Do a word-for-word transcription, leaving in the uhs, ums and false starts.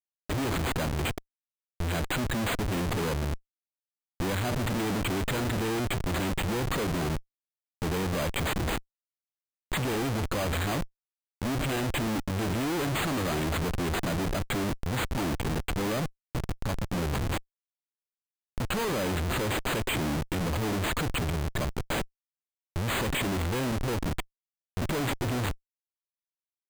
he has established, and have true peace with him forever. We are happy to be able to return today to present your program, The Way of Righteousness. Today, with God's help, we plan to review and summarize what we have studied up to this point in the Torah of the Prophet Moses. The Torah is the first section in the Holy Scriptures of the Prophets. This section is very important because it is